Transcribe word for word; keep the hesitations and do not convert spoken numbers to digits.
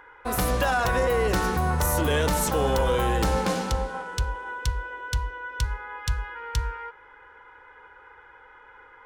ставит след свой.